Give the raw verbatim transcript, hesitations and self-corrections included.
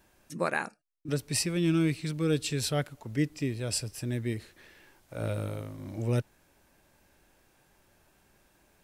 izbora? Raspisivanje novih izbora će svakako biti, ja sad se ne bih uvlačio